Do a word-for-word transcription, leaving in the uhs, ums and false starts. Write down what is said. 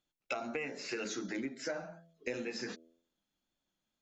També se'ls utilitza el necessari